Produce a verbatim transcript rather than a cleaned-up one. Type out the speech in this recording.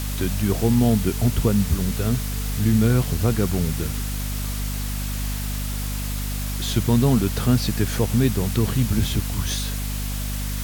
du roman de Antoine Blondin, L'humeur vagabonde. Cependant le train s'était formé dans d'horribles secousses.